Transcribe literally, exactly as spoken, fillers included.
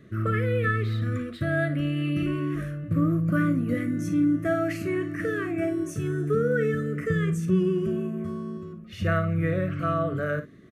会爱上这里，不管远近都是客人，请不用客气。相约好了。